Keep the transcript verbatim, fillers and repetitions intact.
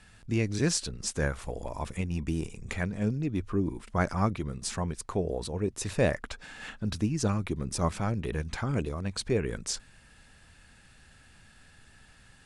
The existence, therefore, of any being can only be proved by arguments from its cause or its effect, and these arguments are founded entirely on experience.